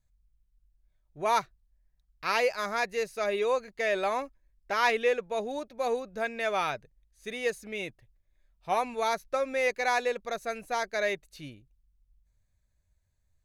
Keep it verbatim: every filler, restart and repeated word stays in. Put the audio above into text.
वाह, आइ अहाँ जे सहयोग कयलहुँ ताहिलेल बहुत बहुत धन्यवाद, श्री स्मिथ। हम वास्तवमे एकरा लेल प्रशंसा करैत छी!